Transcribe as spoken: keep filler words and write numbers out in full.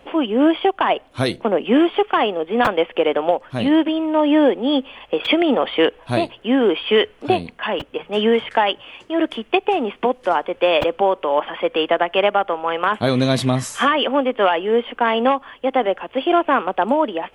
府有趣会、はい、この有趣会の字なんですけれども、はい、郵便の郵にえ趣味の趣、はい、で有趣で、はい、会ですね、有趣会による切手展にスポットを当ててレポートをさせていただければと思います。はい、お願いします。はい、本日は有趣会の矢田部勝弘さん、また毛利康